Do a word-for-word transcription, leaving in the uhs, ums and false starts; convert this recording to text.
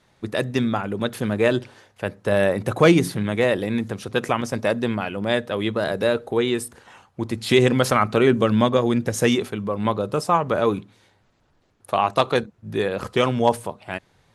وتقدم معلومات في مجال، فانت انت كويس في المجال، لان انت مش هتطلع مثلا تقدم معلومات او يبقى اداء كويس وتتشهر مثلا عن طريق البرمجة وانت سيء في البرمجة، ده صعب قوي. فاعتقد اختيار موفق يعني.